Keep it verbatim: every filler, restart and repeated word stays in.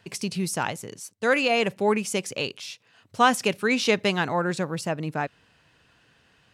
sixty-two sizes, thirty A to forty-six H. Plus, get free shipping on orders over seventy-five dollars.